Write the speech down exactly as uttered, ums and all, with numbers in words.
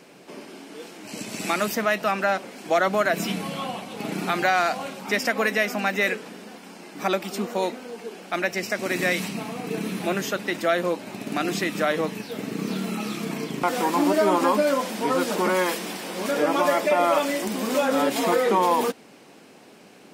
মানব সেবায় তো আমরা বরাবর আছি, আমরা চেষ্টা করে যাই সমাজের ভালো কিছু হোক, আমরা চেষ্টা করে যাই মনুষ্যত্বের জয় হোক, মানুষের জয় হোক। একটা অনুভূতি হলো, বিশেষ করে এরকম একটা ছোট্ট